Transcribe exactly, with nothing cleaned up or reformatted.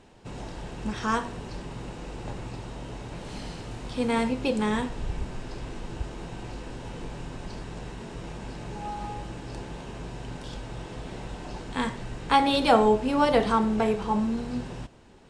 นะคะโอเคนะพี่ปิดนะอ่ะอันนี้เดี๋ยวพี่ว่าเดี๋ยวทำไปพร้อม